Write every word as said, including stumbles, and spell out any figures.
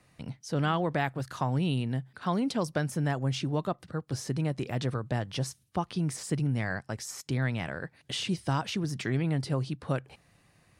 So now we're back with Colleen. Colleen tells Benson that when she woke up, the perp was sitting at the edge of her bed, just fucking sitting there, like staring at her. She thought she was dreaming until he put